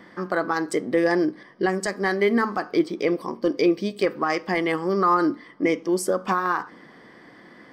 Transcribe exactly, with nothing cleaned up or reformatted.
ประมาณเจ็ดเดือนหลังจากนั้นได้นำบัตร เอ ที เอ็ม ของตนเองที่เก็บไว้ภายในห้องนอนในตู้เสื้อผ้า